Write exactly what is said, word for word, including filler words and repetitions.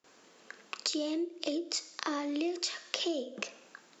Jane ate a little cake.